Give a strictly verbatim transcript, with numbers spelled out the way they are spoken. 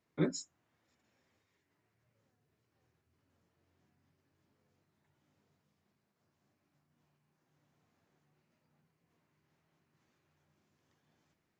¿Ves?